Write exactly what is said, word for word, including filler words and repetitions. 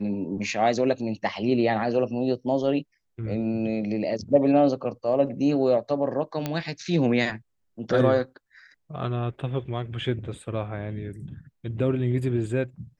من مش عايز اقول لك من تحليلي، يعني عايز اقول لك من وجهة نظري مم. ان للاسباب اللي انا ذكرتها لك دي هو يعتبر رقم واحد فيهم يعني. انت ايه ايوه، رايك؟ انا اتفق معاك بشده الصراحه. يعني الدوري الانجليزي بالذات